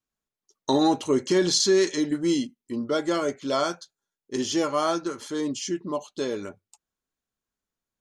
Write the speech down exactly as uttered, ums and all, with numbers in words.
Entre Kelsey et lui, une bagarre éclate et Gerald fait une chute mortelle.